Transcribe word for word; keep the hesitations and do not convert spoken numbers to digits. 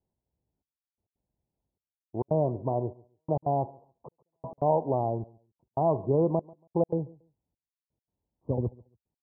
Rams minus one and a half. Outline. Miles Garrett might play. So the